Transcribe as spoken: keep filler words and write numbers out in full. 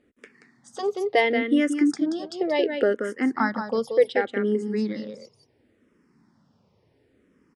Since then, he has continued to write books and articles for Japanese readers.